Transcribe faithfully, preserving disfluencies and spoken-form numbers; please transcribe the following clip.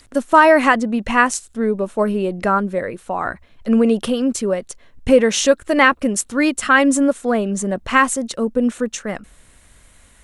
The fire had to be passed through before he had gone very far, and when he came to it, Peter shook the napkins three times in the flames and a passage opened for Trim.